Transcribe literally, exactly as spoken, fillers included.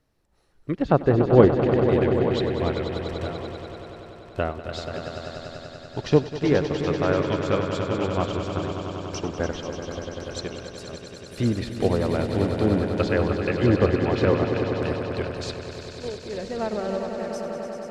Mitä sä oot tehnyt oikein niiden vuosien varrella? Tää on tässä edellä. Onko se ollut tietoista tai onko se, onko se ollut asustanut sun persoonalla? Fiilispohjalla ja tunnetta seuraten, intohimoa seuraten tehty työssä. Kyllä se varmaan on persoonalla.